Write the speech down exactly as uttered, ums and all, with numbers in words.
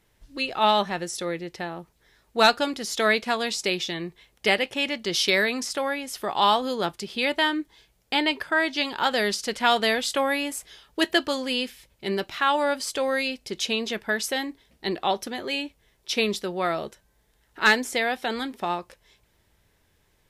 We all have a story to tell. Welcome to Storyteller Station, dedicated to sharing stories for all who love to hear them and encouraging others to tell their stories with the belief in the power of story to change a person and ultimately change the world. I'm Sarah Fenlon Falk.